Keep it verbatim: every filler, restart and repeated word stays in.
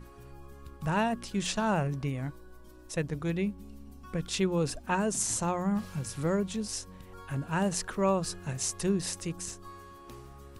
"That you shall, dear," said the goody, but she was as sour as verjuice and as cross as two sticks.